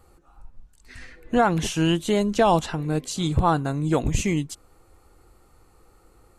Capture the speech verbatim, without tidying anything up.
让时间较长的计划能永续